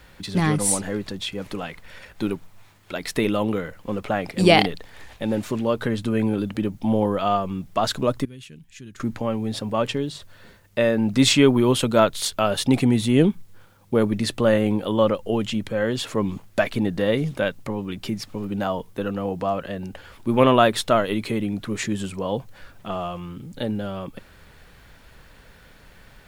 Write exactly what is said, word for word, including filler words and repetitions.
which is a nice. Jordan one Heritage. You have to like do the like stay longer on the plank and yeah. win it. And then Foot Locker is doing a little bit of more um, basketball activation, shoot a three point, win some vouchers. And this year we also got a sneaker museum where we're displaying a lot of O G pairs from back in the day that probably kids probably now they don't know about. And we want to like start educating through shoes as well. Um, and um,